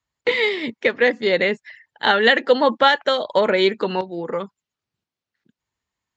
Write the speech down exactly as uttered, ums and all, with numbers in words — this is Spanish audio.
¿Qué prefieres? ¿Hablar como pato o reír como burro?